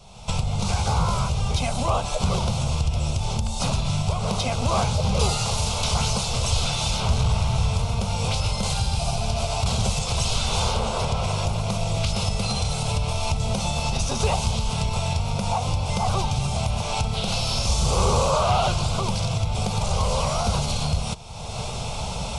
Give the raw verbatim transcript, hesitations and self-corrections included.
Can't run! Can't run! This is it!